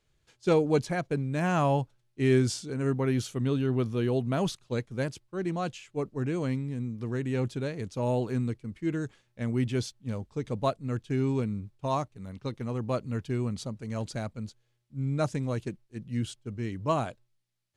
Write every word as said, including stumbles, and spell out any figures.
So what's happened now is, and everybody's familiar with the old mouse click, that's pretty much what we're doing in the radio today. It's all in the computer, and we just, you know, click a button or two and talk, and then click another button or two and something else happens. Nothing like it, it used to be. But